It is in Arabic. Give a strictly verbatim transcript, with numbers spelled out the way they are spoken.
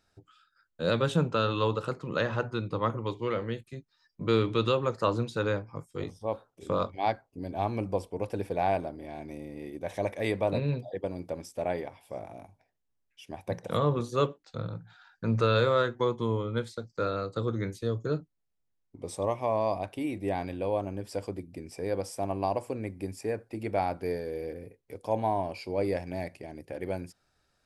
يا باشا انت لو دخلت من اي حد انت معاك الباسبور الامريكي، ب- بيضرب لك تعظيم سلام حرفيا. بالظبط، ف انت معاك من اهم الباسبورات اللي في العالم، يعني يدخلك اي بلد مم. تقريبا وانت مستريح، فمش محتاج اه تفكير. بالظبط. آه، انت ايه رايك برضو، نفسك تا- تاخد جنسيه وكده؟ بصراحة اكيد، يعني اللي هو انا نفسي اخد الجنسية، بس انا اللي اعرفه ان الجنسية بتيجي بعد اقامة شوية هناك، يعني تقريبا